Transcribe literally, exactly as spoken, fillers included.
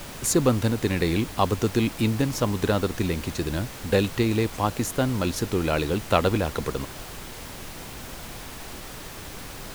മത്സ്യബന്ധനത്തിനിടയിൽ അബദ്ധത്തിൽ ഇന്ത്യൻ സമുദ്രാതിർത്തി ലംഘിച്ചതിന് ഡെൽറ്റയിലെ പാകിസ്ഥാൻ മത്സ്യത്തൊഴിലാളികൾ തടവിലാക്കപ്പെടുന്നു.